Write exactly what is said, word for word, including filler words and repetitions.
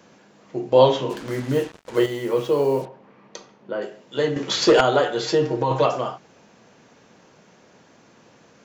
football so we meet we also like like say uh like the same football club lah